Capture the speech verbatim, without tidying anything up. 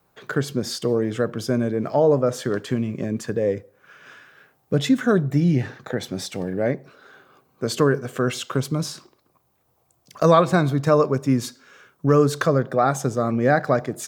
Christmas stories represented in all of us who are tuning in today. But you've heard the Christmas story, right? The story of the first Christmas. A lot of times we tell it with these rose-colored glasses on. We act like it's